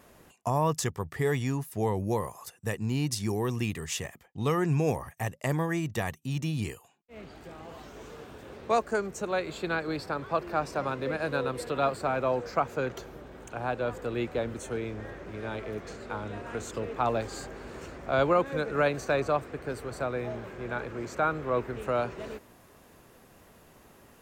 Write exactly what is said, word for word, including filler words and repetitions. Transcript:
All to prepare you for a world that needs your leadership. Learn more at emory dot e d u. Welcome to the latest United We Stand podcast. I'm Andy Mitten and I'm stood outside Old Trafford ahead of the league game between United and Crystal Palace. Uh, we're hoping that the rain stays off because we're selling United We Stand. We're hoping for a